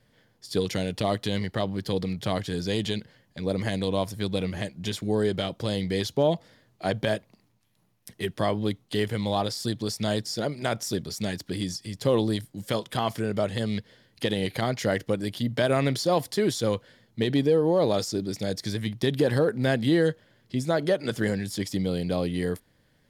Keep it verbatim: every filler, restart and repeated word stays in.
still trying to talk to him. He probably told him to talk to his agent and let him handle it off the field, let him ha- just worry about playing baseball. I bet it probably gave him a lot of sleepless nights. I'm not sleepless nights, but he's he totally felt confident about him getting a contract, but like, he bet on himself too. So maybe there were a lot of sleepless nights, because if he did get hurt in that year, he's not getting a three hundred sixty million dollars year.